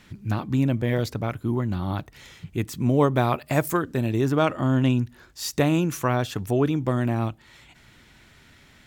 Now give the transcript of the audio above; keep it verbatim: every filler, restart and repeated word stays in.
not being embarrassed about who we're not. It's more about effort than it is about earning, staying fresh, avoiding burnout.